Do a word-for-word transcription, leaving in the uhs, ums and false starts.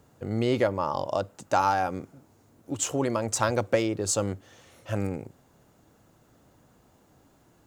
Mega meget, og der er utrolig mange tanker bag det, som han